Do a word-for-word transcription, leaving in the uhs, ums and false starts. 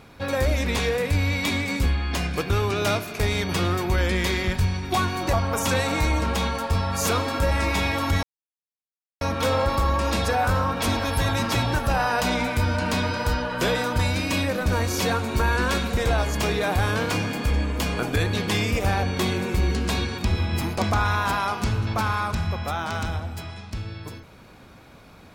Lady A, but no love came her way. One day I say, someday we'll go down to the village in the valley. There you'll meet a nice young man, he'll ask for your hand, and then you'll be happy. Ba-ba, ba-ba, ba-ba.